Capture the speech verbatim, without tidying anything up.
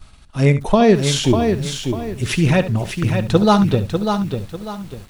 I inquired soon if he had not been to London, to London, to London.